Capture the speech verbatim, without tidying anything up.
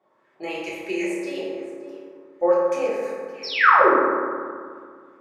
native P S D, or T I F F.